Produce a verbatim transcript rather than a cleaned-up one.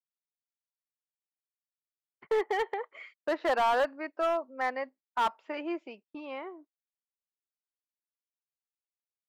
तो शरारत भी तो मैंने आपसे ही सीखी है।